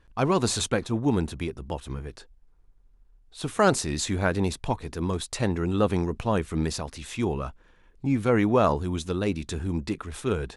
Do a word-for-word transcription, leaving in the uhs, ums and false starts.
I rather suspect a woman to be at the bottom of it." Sir Francis, who had in his pocket a most tender and loving reply from Miss Altifiorla, knew very well who was the lady to whom Dick referred.